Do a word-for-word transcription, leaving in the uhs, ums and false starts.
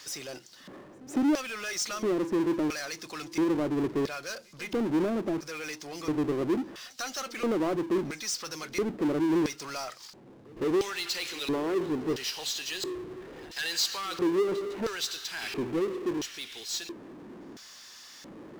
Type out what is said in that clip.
சீலன் சிரியாவில் உள்ள இஸ்லாமிய அரசியல்வாதிகளை அழைத்துக் கொள்ளும் தீவிரவாதிகளுக்கு எதிராக பிரிட்டன் விமான தாக்குதல்களை துவங்குவதில் தன் தரப்பில் உள்ள வாதத்தை பிரிட்டிஷ் பிரதமர் David Cameron முன்வைத்துள்ளார். And inspired the U S terrorist attack against British people.